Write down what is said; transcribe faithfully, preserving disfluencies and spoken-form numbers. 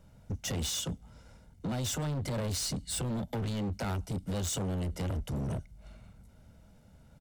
successo, ma i suoi interessi sono orientati verso la letteratura.